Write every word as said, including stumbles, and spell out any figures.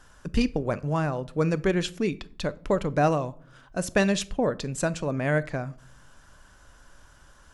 The people went wild when the British fleet took Portobello, a Spanish port in Central America.